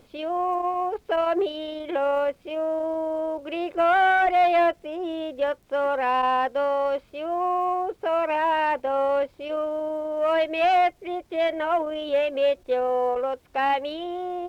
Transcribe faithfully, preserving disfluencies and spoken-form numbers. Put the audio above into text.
Siu Grigore si Diotsorado, siu sorado, siu oi metrite noi e meteolotkami.